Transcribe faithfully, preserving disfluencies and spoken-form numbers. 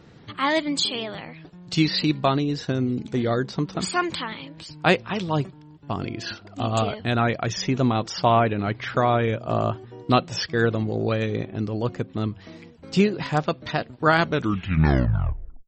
I live in Shaler. Do you see bunnies in the yard sometimes? Sometimes. I, I like bunnies. Me uh, too. And I, I see them outside, and I try uh, not to scare them away and to look at them. Do you have a pet rabbit, or do you know?